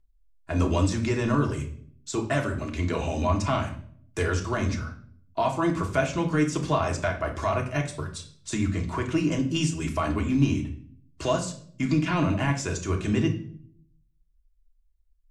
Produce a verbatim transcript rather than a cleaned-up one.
And the ones who get in early, so everyone can go home on time. There's Grainger, offering professional-grade supplies backed by product experts, so you can quickly and easily find what you need. Plus, you can count on access to a committed